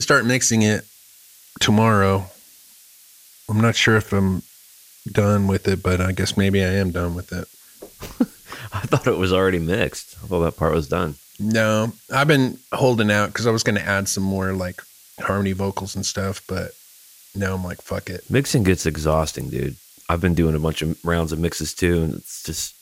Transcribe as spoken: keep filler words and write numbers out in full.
start mixing it tomorrow. I'm not sure if I'm done with it, but I guess maybe I am done with it. I thought it was already mixed. I thought that part was done. No, I've been holding out because I was going to add some more like harmony vocals and stuff, but now I'm like, fuck it. Mixing gets exhausting, dude. I've been doing a bunch of rounds of mixes too, and it's just